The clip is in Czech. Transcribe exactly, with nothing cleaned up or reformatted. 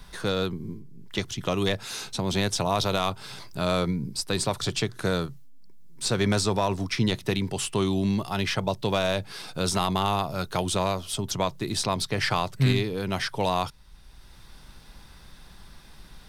Těch příkladů je samozřejmě celá řada. Stanislav Křeček se vymezoval vůči některým postojům Anny Šabatové. Známá kauza jsou třeba ty islámské šátky hmm. na školách.